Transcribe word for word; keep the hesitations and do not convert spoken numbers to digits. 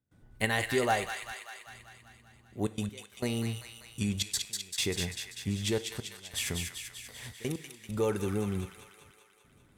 And I feel like when you get clean, you just clean shit in. You just clean the restroom. Then you go to the room and you